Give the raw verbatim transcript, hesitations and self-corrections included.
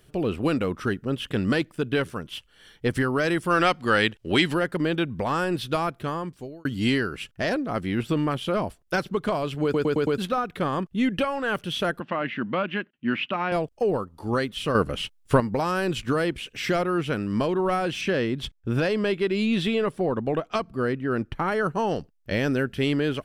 as window treatments can make the difference. If you're ready for an upgrade, we've recommended Blinds dot com for years, and I've used them myself. That's because with, with, with Blinds dot com, you don't have to sacrifice your budget, your style, or great service. From blinds, drapes, shutters, and motorized shades, they make it easy and affordable to upgrade your entire home. And their team is